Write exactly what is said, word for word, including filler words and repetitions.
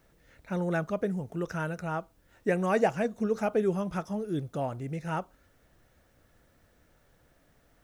ทางโรงแรมก็เป็นห่วงคุณลูกค้านะครับอย่างน้อยอยากให้คุณลูกค้าไปดูห้องพักห้องอื่นก่อนดีไหมครับ